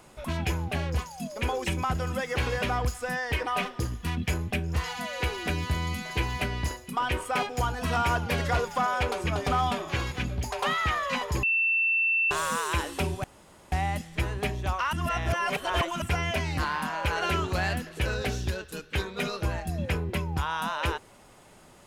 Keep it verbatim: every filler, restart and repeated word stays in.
The most modern reggae players, I would say, you know. Man Sabu one is hard musical fans, you know.